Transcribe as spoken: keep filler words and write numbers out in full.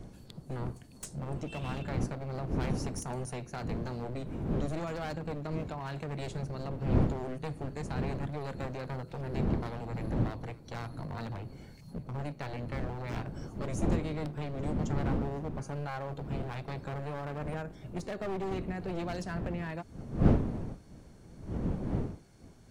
बहुत ही कमाल का इसका भी मतलब फाइव सिक्स साउंड्स एक साथ एकदम, वो भी दूसरी बार जब आया था तो एकदम कमाल के वेरिएशंस, मतलब भाई तो उल्टे फुलटे सारे इधर के उधर कर दिया था, तब तो मैं देख के पागल हो गया एकदम, बाप रे क्या कमाल है भाई, बहुत ही टैलेंटेड लोग हैं यार। और इसी तरीके के भाई वीडियो कुछ अगर आप लोगों को पसंद आ रहा हो तो भाई लाइक वाइक कर दो, और अगर यार इस टाइप का वीडियो देखना है तो ये वाले चैनल पर नहीं आएगा।